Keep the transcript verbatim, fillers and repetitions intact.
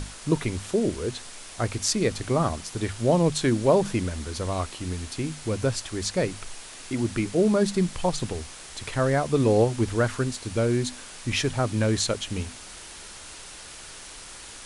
Looking forward, I could see at a glance that if one or two wealthy members of our community were thus to escape, it would be almost impossible to carry out the law with reference to those who should have no such means.